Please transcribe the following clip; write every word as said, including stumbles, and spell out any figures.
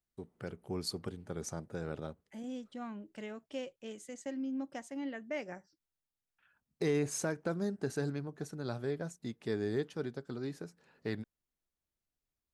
Súper cool, súper interesante, de verdad. Eh, John, creo que ese es el mismo que hacen en Las Vegas. Exactamente, ese es el mismo que hacen en Las Vegas y que de hecho, ahorita que lo dices, en